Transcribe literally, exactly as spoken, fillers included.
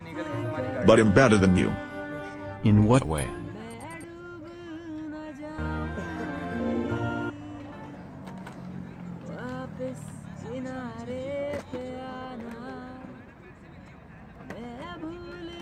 But I'm better than you. In what way?